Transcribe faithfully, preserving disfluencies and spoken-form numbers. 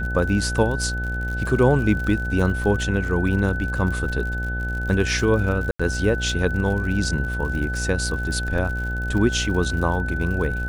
By these thoughts, he could only bid the unfortunate Rowena be comforted, and assure her that as yet she had no reason for the excess of despair to which she was now giving way.